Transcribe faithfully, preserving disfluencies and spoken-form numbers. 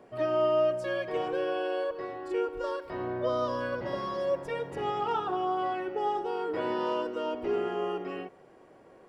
Go together to pluck one mountain time all around the blooming